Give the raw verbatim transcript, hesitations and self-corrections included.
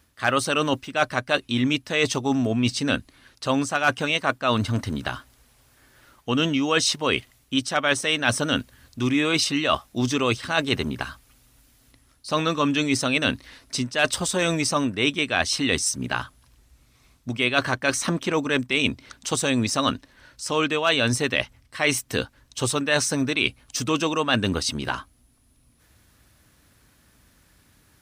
가로 세로 높이가 각각 일 미터에 조금 못 미치는 정사각형에 가까운 형태입니다. 오는 유월 십오일 이 차 발사에 나서는 누리호에 실려 우주로 향하게 됩니다. 성능 검증 위성에는 진짜 초소형 위성 네 개가 실려 있습니다. 무게가 각각 삼 킬로그램대인 초소형 위성은 서울대와 연세대, 카이스트, 조선대 학생들이 주도적으로 만든 것입니다.